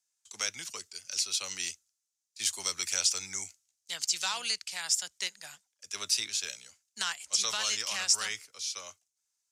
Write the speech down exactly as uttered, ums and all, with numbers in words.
skulle være et nyt rygte, altså som i, de skulle være blevet kærester nu. Ja, for de var jo lidt kærester dengang. Ja, det var tv-serien jo. Nej, de og så var, var lidt de on a break, og så...